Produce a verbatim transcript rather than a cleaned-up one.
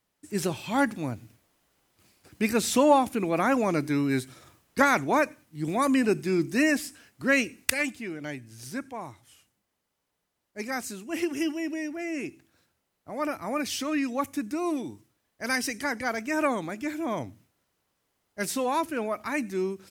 is a hard one. Because so often what I want to do is, God, what? You want me to do this? Great, thank you. And I zip off. And God says, wait, wait, wait, wait, wait. I want to I want to show you what to do. And I say, God, God, I get them. I get them. And so often what I do